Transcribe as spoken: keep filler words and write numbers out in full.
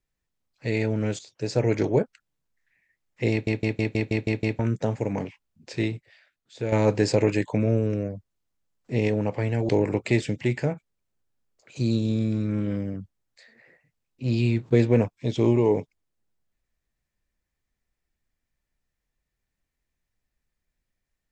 Eh, uno es desarrollo web, eh, eh, eh, eh, eh, eh, eh, tan tan formal, ¿sí? O sea, desarrollé como eh, una página web, todo lo que eso implica. Y, y pues bueno, eso duró.